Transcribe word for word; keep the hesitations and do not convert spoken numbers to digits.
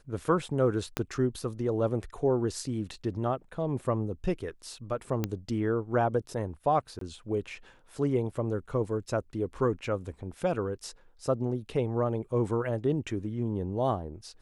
The first notice the troops of the eleventh Corps received did not come from the pickets, but from the deer, rabbits, and foxes, which, fleeing from their coverts at the approach of the Confederates, suddenly came running over and into the Union lines.